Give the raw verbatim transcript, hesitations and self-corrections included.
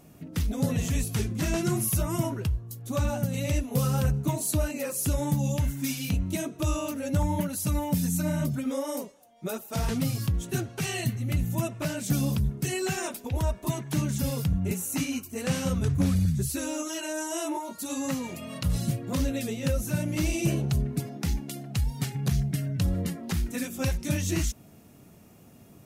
Nous on est juste bien ensemble, toi et moi, qu'on soit garçon ou fille, qu'importe le nom, le sang, c'est simplement ma famille. Je t'appelle dix mille fois par jour, t'es là pour moi pour toujours. Et si tes larmes coulent, je serai là à mon tour. On est les meilleurs amis, t'es le frère que j'ai.